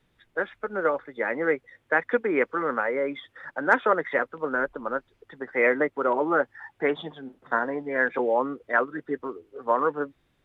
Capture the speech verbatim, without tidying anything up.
They're splitting it off to January. That could be April in my eyes. And that's unacceptable now at the minute, to be fair. Like with all the patients and planning there and so on, elderly people, vulnerable